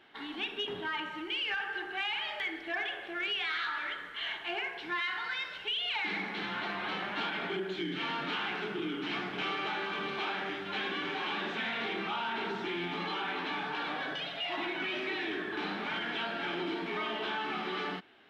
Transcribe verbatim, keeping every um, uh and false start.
Electric flights from New York to Paris in thirty-three hours. Air travel is here. I would too, like the blue, like the fire, and as anybody see the light. What we do? Turn up, go, roll out.